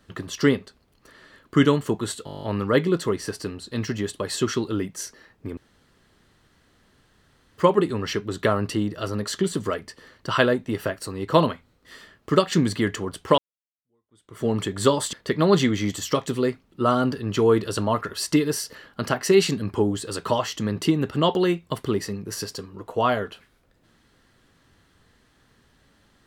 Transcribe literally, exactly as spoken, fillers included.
constraint. Proudhon focused on the regulatory systems introduced by social elites. Property ownership was guaranteed as an exclusive right to highlight the effects on the economy. Production was geared towards profit. Work was performed to exhaustion. Technology was used destructively. Land enjoyed as a marker of status, and taxation imposed as a cost to maintain the panoply of policing the system required.